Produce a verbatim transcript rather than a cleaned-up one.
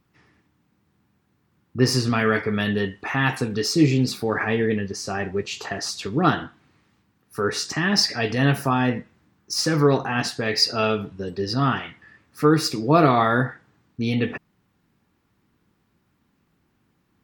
This is my recommended path of decisions for how you're going to decide which tests to run. First task, identify several aspects of the design. First, what are the independent